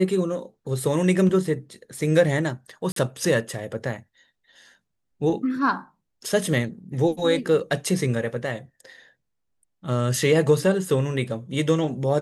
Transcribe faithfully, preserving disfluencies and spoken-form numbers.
कि उन्हों वो सोनू निगम जो सिंगर है ना, वो सबसे अच्छा है पता है। वो हाँ, सच में वो एक वही। अच्छे सिंगर है पता है। अ, श्रेया घोषाल, सोनू निगम, ये दोनों बहुत